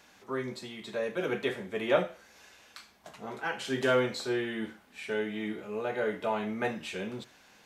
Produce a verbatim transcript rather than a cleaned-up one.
Bring to you today a bit of a different video. I'm actually going to show you LEGO Dimensions.